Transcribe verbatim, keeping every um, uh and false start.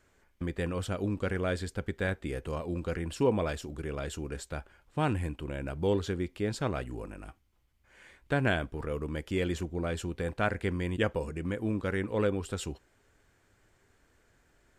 Miten osa unkarilaisista pitää tietoa Unkarin suomalaisugrilaisuudesta vanhentuneena bolsevikkien salajuonena. Tänään pureudumme kielisukulaisuuteen tarkemmin ja pohdimme Unkarin olemusta suhteen.